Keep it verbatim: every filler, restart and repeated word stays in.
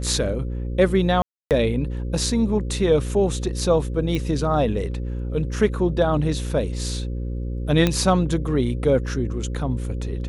So, every now and again, a single tear forced itself beneath his eyelid and trickled down his face, and in some degree Gertrude was comforted.